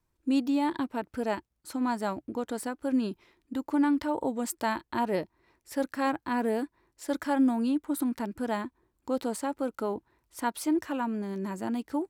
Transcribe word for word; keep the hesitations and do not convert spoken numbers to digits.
media आफादफोरा समाजाव गथ'साफोरनि दुखुनांथाव अबस्था आरो सोरखार आरो सोरखार नङि फसंथानफोरा गथ'साफोरखौ साबसिन खालामनो नाजानायखौ